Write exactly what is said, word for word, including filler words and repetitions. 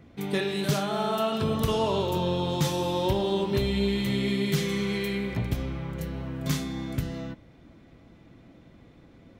que ligado lomi